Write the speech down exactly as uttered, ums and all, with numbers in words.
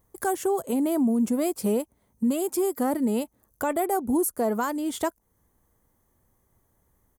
કશું એને મૂંઝવે છે ને જે ઘરને કડડભૂસ કરવાની શક્તિ